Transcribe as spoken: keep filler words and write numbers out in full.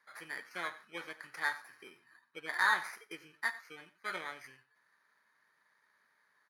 in itself was a catastrophe, but the ash is an excellent fertilizer.